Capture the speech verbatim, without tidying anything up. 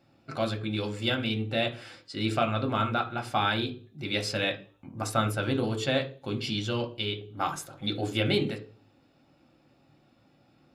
Cose, quindi ovviamente se devi fare una domanda la fai, devi essere abbastanza veloce, conciso e basta. Quindi ovviamente